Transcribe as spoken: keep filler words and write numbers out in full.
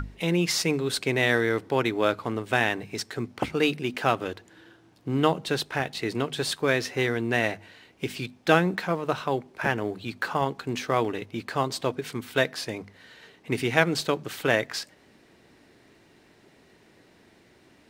Any single skin area of bodywork on the van is completely covered, not just patches, not just squares here and there. If you don't cover the whole panel, you can't control it, you can't stop it from flexing. And if you haven't stopped the flex,